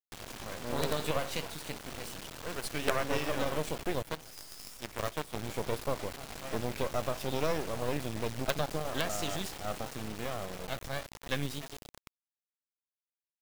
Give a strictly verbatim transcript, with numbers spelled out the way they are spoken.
Ouais, on est dans du Ratchet, tout ce qui est plus classique. Oui, parce qu'il y aura des... La vraie surprise, en fait, c'est que Ratchet sont venus sur P S trois, quoi. Et donc, à partir de là, à mon avis, ils vont nous mettre beaucoup de temps. Attends, là, c'est juste... à partir de l'univers... Après, la musique.